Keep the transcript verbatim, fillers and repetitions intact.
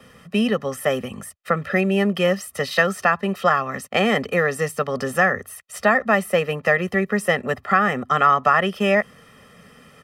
Beatable savings, from premium gifts to show-stopping flowers and irresistible desserts. Start by saving thirty-three percent with Prime on all body care